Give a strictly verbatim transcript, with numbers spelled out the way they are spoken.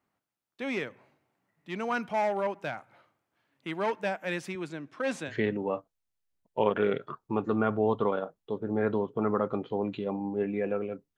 Do you? Do you know when Paul wrote that? He wrote that as he was in prison. Fail हुआ और मतलब मैं बहुत रोया, तो फिर मेरे दोस्तों ने बड़ा कंसोल किया, मेरे लिए अलग अलग